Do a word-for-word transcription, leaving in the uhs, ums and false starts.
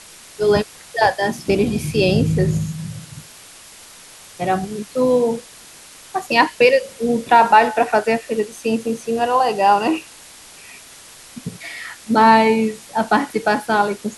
Eu lembro da- das feiras de ciências, era muito. Assim, a feira, o trabalho para fazer a feira de ciência em si não era legal, né? Mas a participação ali com os